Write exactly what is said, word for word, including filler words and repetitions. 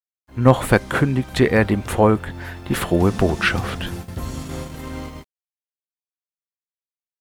noch verkündigte er dem Volk die frohe Botschaft.